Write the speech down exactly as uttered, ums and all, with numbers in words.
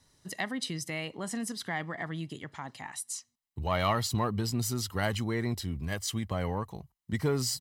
It's every Tuesday. Listen and subscribe wherever you get your podcasts. Why are smart businesses graduating to NetSuite by Oracle? Because